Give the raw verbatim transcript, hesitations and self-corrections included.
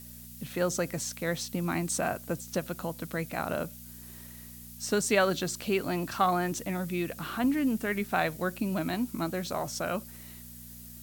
It feels like a scarcity mindset that's difficult to break out of. Sociologist Caitlin Collins interviewed one hundred thirty-five working women, mothers also,